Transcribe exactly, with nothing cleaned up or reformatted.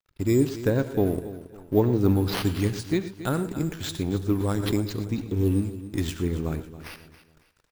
It is, therefore, one of the most suggestive and interesting of the writings of the early Israelites.